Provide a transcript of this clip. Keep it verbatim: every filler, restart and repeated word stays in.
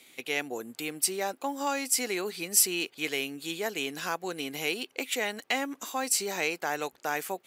嘅門店之一。公開資料顯示，二零二一年下半年起 ，H and M 開始喺大陸大幅